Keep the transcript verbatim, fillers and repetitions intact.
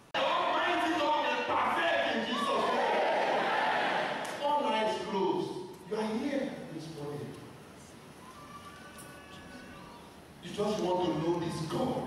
Almighty God is perfect in Jesus' name. All eyes closed. You are here this morning. You just want to know this God.